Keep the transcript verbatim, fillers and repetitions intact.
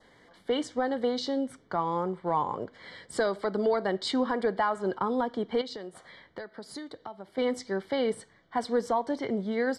Face renovations gone wrong. So for the more than two hundred thousand unlucky patients, their pursuit of a fancier face has resulted in years